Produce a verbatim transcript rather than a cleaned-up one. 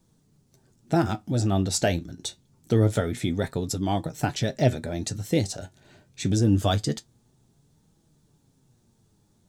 That was an understatement. There are very few records of Margaret Thatcher ever going to the theatre. She was invited